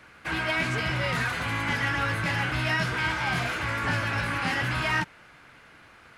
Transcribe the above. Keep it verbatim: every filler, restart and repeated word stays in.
be there too, and I know it's gonna be okay.